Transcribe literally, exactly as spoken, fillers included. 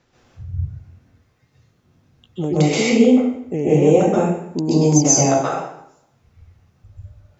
мультфильм лего ниндзяго